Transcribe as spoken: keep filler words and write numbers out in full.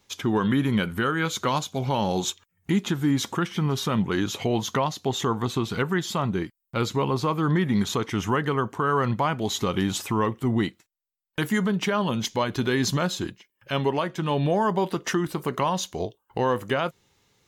who are meeting at various gospel halls. Each of these Christian assemblies holds gospel services every Sunday, as well as other meetings such as regular prayer and Bible studies throughout the week. If you've been challenged by today's message and would like to know more about the truth of the gospel, or have gathered